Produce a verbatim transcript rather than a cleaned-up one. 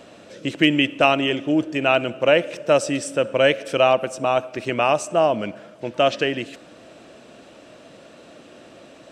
Ich bin mit Daniel Gut in einem Projekt, das ist ein Projekt für arbeitsmarktliche Maßnahmen. Und da stelle ich